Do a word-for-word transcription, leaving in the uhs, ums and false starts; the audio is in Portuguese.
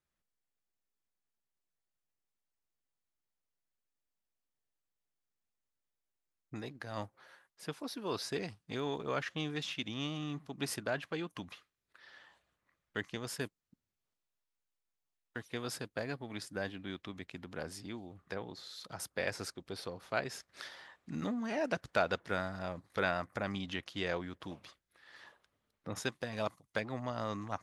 Legal. Se eu fosse você, eu, eu acho que eu investiria em publicidade para YouTube. Porque você, porque você pega a publicidade do YouTube aqui do Brasil, até os, as peças que o pessoal faz, não é adaptada para para para mídia que é o YouTube. Então você pega, ela pega uma, uma